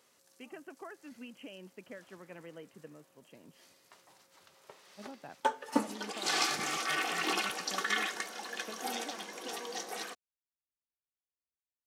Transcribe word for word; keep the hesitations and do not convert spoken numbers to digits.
Because, of course, as we change, the character we're going to relate to the most will change. I love that.